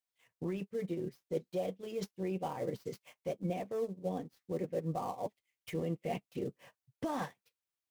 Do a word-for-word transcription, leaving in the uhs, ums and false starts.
reproduce the deadliest three viruses that never once would have evolved to infect you. But